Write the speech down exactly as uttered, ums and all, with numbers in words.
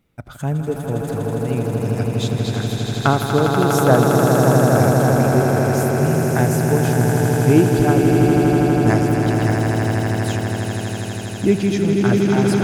لبخند فاتحانه لبش نشست. افراد سرزنده اسباشون هی کرد نزدیک کرد. یکیشون از اسب